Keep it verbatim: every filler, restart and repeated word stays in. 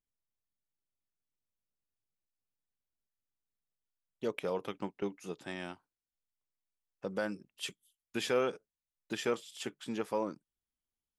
Yok ya, ortak nokta yoktu zaten ya. Ha ben çık dışarı dışarı çıkınca falan